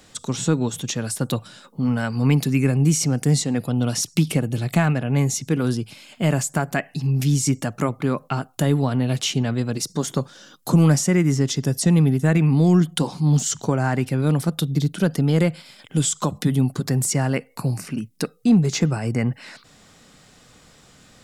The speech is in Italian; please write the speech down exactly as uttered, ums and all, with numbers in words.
Scorso agosto c'era stato un momento di grandissima tensione quando la speaker della Camera, Nancy Pelosi, era stata in visita proprio a Taiwan e la Cina aveva risposto con una serie di esercitazioni militari molto muscolari che avevano fatto addirittura temere lo scoppio di un potenziale conflitto. Invece Biden